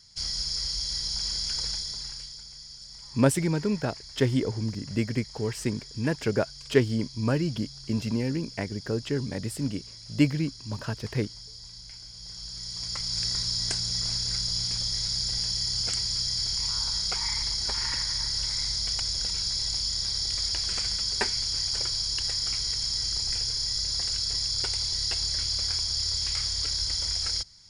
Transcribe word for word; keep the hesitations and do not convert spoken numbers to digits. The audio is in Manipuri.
ꯃꯁꯤꯒꯤ ꯃꯇꯨꯡꯗ ꯆꯍꯤ ꯑꯍꯨꯝꯒꯤ ꯗꯤꯒ꯭ꯔꯤ ꯀꯣꯔꯁꯁꯤꯡ ꯅꯠꯇ꯭ꯔꯒ ꯆꯍꯤ ꯃꯔꯤꯒꯤ ꯏꯟꯖꯤꯅꯤꯌꯔꯤꯡ ꯑꯦꯒ꯭ꯔꯤꯀꯜꯆꯔ ꯃꯦꯗꯤꯁꯤꯟꯒꯤ ꯗꯤꯒ꯭ꯔꯤ ꯃꯈꯥ ꯆꯠꯊꯩ꯫